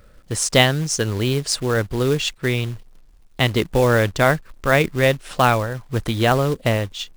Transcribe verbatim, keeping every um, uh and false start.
The stems and leaves were a bluish green, and it bore a dark, bright red flower with a yellow edge.